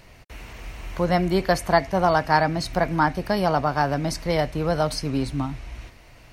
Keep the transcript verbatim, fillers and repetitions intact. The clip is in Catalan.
Podem dir que es tracta de la cara més pragmàtica i a la vegada més creativa del civisme.